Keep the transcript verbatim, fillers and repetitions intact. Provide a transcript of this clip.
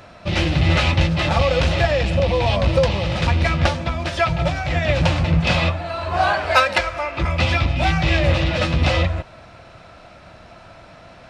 Ahora ustedes, todos, todos. I got my mojo working. I got my mojo working.